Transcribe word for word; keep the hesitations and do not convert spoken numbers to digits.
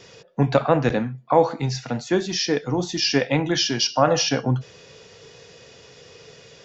unter anderem auch ins Französische, Russische, Englische, Spanische und